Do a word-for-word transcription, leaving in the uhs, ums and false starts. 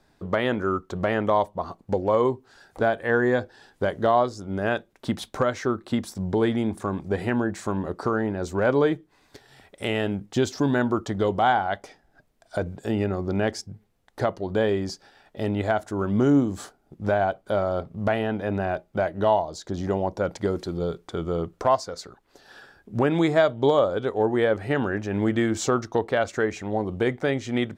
the bander to band off below that area, that gauze, and that keeps pressure, keeps the bleeding from the hemorrhage from occurring as readily. And just remember to go back, uh, you know, the next couple of days, and you have to remove that uh, band and that that gauze, because you don't want that to go to the to the processor. When we have blood or we have hemorrhage and we do surgical castration, one of the big things you need to